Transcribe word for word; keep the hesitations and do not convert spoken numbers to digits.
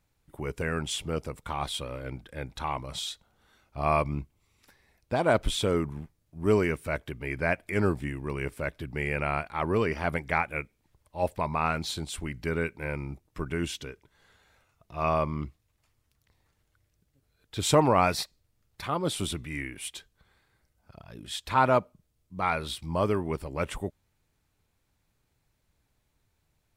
with Aaron Smith of Casa and, and Thomas. Um, that episode really affected me. That interview really affected me, and I, I really haven't gotten it off my mind since we did it and produced it. Um, to summarize, Thomas was abused. Uh, he was tied up by his mother with electrical